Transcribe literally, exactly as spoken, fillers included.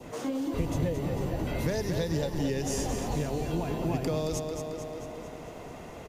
Here today? Very, very happy, yes. Yeah, why? why? Because